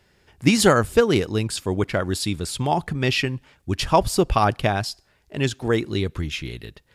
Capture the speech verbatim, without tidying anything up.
These are affiliate links for which I receive a small commission, which helps the podcast and is greatly appreciated.